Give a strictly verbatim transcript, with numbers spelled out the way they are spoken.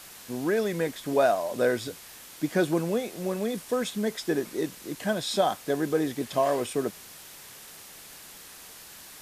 really mixed well. There's because when we when we first mixed it, it, it, it kind of sucked. Everybody's guitar was sort of